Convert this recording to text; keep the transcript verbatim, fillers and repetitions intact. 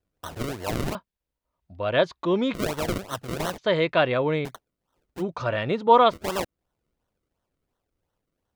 आरे व्वा! बऱ्याच कमी खेळगड्यांक आपयले आसता हे कार्यावळींत. तूं खऱ्यांनीच बरो आसतलो.